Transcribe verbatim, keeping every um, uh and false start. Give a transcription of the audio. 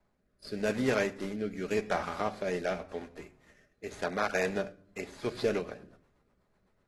Ce navire a été inauguré par Rafaela Ponte et sa marraine est Sophia Loren.